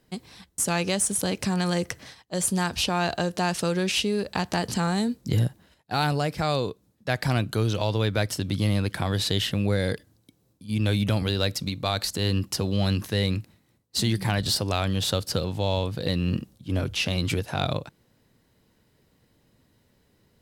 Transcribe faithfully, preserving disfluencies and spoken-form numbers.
So I guess it's like kind of like a snapshot of that photo shoot at that time. Yeah. I like how that kind of goes all the way back to the beginning of the conversation where, you know, you don't really like to be boxed into one thing. So you're kind of just allowing yourself to evolve and, you know, change with how